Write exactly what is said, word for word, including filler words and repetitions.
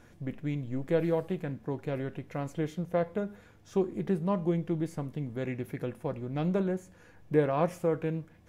between eukaryotic and prokaryotic translation factor. So it is not going to be something very difficult for you. Nonetheless, there are certain